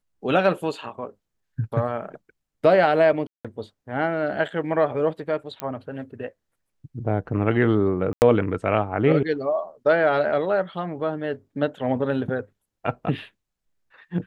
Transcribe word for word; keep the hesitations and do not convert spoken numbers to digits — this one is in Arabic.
ولغى الفسحه خالص. فضيع عليا موت في الفسحه. يعني انا اخر مره رحت فيها الفسحه وانا في ثانيه ابتدائي. ده كان راجل ظالم بصراحة عليه. راجل اه ضيع علي، الله يرحمه بقى، مات مات رمضان اللي فات.